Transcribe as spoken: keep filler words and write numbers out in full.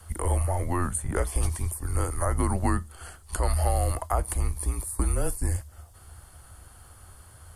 Oh my word, see, I can't think for nothing. I go to work, come home, I can't think for nothing.